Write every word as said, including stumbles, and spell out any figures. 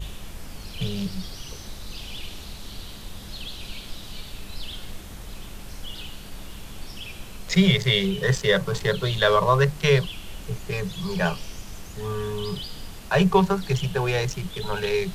Eh, sí, sí, es cierto, es cierto. Y la verdad es que, es que mira, mm, hay cosas que sí te voy a decir que no le